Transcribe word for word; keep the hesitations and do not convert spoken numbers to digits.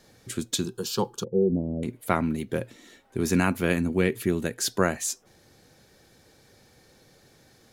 which was to a shock to all my family, but there was an advert in the Wakefield Express